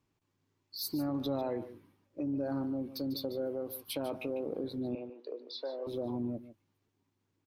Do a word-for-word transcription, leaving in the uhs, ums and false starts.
Snell Drive in the Hamilton suburb of Chartwell is named in Snell's honour.